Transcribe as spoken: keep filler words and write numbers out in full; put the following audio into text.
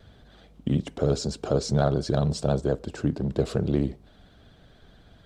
each person's personality understands they have to treat them differently.